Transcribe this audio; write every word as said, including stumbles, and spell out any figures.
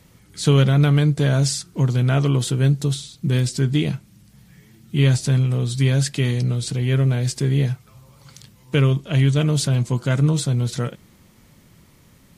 Soberanamente has ordenado los eventos de este día y hasta en los días que nos trajeron a este día. Pero ayúdanos a enfocarnos en nuestra